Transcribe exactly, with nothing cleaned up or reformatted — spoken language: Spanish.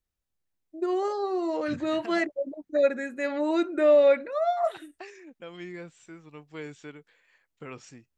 No, el huevo podría ser lo peor de este mundo. No. No me digas eso, no puede ser. Pero sí.